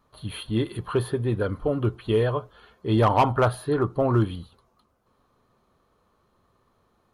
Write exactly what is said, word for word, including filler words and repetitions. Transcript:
Fortifié et précédé d'un pont de pierre ayant remplacé le pont-levis.